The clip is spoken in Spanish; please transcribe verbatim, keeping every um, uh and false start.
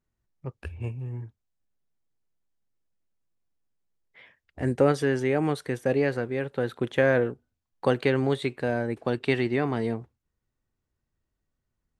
Ok. Entonces, digamos que estarías abierto a escuchar cualquier música de cualquier idioma, yo.